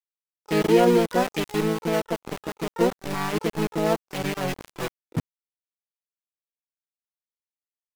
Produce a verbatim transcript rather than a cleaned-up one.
herrialdeka ekimeteak prestatzeko mahai tekniko bat ere badaituzte.